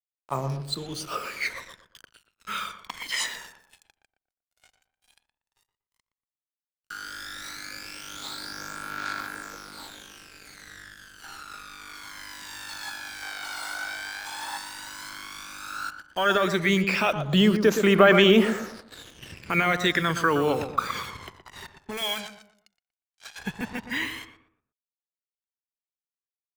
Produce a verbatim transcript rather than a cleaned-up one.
I'm so sorry. All the dogs are being cut beautifully by me, and now I've taken them for a walk. Come on.